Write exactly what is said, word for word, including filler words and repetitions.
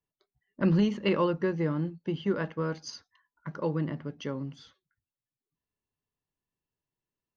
Ymhlith ei olygyddion bu Hugh Edwards ac Owen Edward Jones.